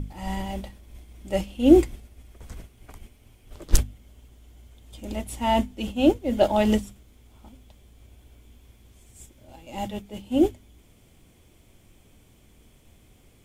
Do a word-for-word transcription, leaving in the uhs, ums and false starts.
add the hing. Okay, let's add the hing. The oil is hot. So I added the hing.